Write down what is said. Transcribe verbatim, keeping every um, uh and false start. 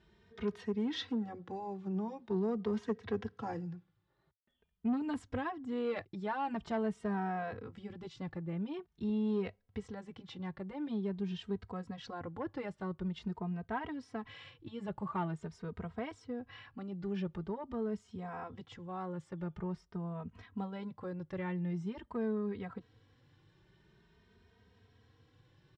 про це рішення, бо воно було досить радикальним. Ну, насправді, я навчалася в юридичній академії, і після закінчення академії я дуже швидко знайшла роботу, я стала помічником нотаріуса і закохалася в свою професію. Мені дуже подобалось, я відчувала себе просто маленькою нотаріальною зіркою. Я хоч...